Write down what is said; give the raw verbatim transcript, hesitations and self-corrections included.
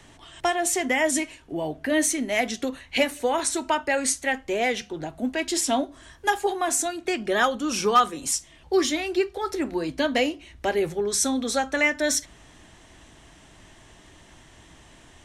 Para a CEDESE, o alcance inédito reforça o papel estratégico da competição na formação integral dos jovens. O G E N G contribui também para a evolução dos atletas